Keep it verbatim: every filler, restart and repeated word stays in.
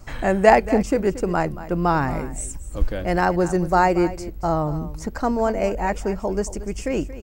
And that contributed to my demise. Okay. And I was invited um, to come on a actually holistic retreat.